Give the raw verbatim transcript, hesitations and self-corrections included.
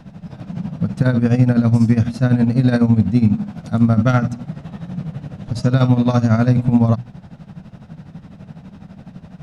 والتابعين لهم بإحسان إلى يوم الدين. أما بعد، فسلام الله عليكم ورحمة الله.